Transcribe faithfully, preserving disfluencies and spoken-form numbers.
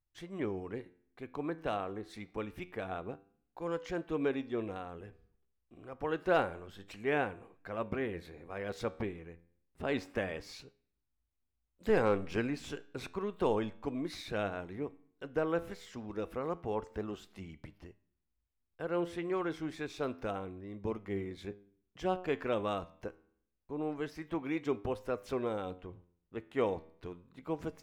signore che come tale si qualificava con accento meridionale, napoletano, siciliano, calabrese, vai a sapere, fai stes. De Angelis scrutò il commissario dalla fessura fra la porta e lo stipite. Era un signore sui sessant'anni, in borghese, giacca e cravatta, con un vestito grigio un po' stazzonato, vecchiotto, di confezione